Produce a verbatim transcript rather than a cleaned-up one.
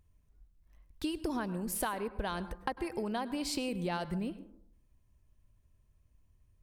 ਕੀ ਤੁਹਾਨੂੰ ਸਾਰੇ ਪ੍ਰਾਂਤ ਅਤੇ ਉਹਨਾਂ ਦੇ ਸ਼ੇਰ ਯਾਦ ਨੇ?